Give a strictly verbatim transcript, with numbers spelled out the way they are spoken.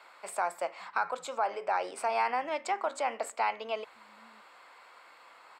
എഹ്സാസ് ആ കുറച്ച് വലുതായി. സയാന എന്ന് വെച്ചാൽ കുറച്ച് അണ്ടർസ്റ്റാൻഡിങ് അല്ലേ